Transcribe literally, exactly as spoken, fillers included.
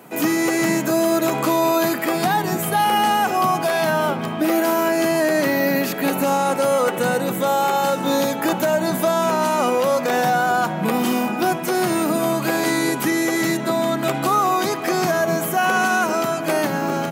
दोनों को एक अरसा हो गया, मेरा ये इश्क था दो तरफा, अब एक तरफा हो गया। मोहब्बत हो गई थी दोनों को एक अरसा